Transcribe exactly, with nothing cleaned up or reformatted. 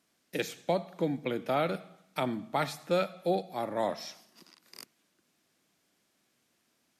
Es pot completar amb pasta o arròs.